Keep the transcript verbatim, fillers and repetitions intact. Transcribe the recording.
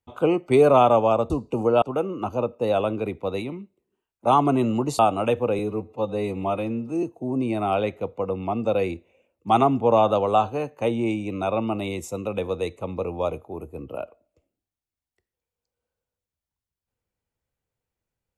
மக்கள் பேராரவார சுட்டு விழாத்துடன் நகரத்தை அலங்கரிப்பதையும் ராமனின் முடிசா நடைபெற இருப்பதை மறைந்து கூனி என அழைக்கப்படும் மந்தரை மனம் பொறாதவளாக கையேயின் அரண்மனையை சென்றடைவதை கம்பர் இவ்வாறு கூறுகின்றார்.